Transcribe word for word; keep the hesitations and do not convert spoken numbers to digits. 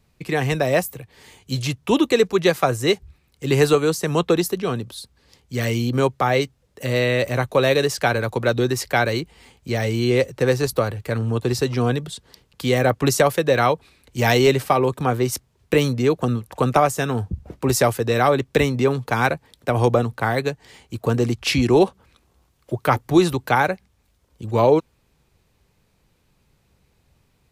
e criar uma renda extra. E de tudo que ele podia fazer, ele resolveu ser motorista de ônibus. E aí meu pai é, era colega desse cara, era cobrador desse cara aí. E aí teve essa história, que era um motorista de ônibus, que era policial federal. E aí ele falou que uma vez prendeu, quando, quando tava sendo policial federal, ele prendeu um cara que tava roubando carga. E quando ele tirou o capuz do cara, igual